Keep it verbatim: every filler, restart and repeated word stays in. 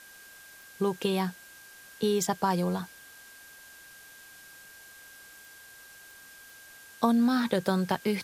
Lukija Iisa Pajula. On mahdotonta yhtä